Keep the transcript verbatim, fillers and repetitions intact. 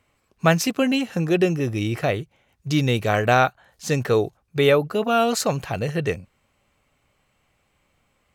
मानसिफोरनि होंगो-दोंगो गैयैखाय दिनै गार्डआ जोंखौ बेयाव गोबाव सम थानो होदों।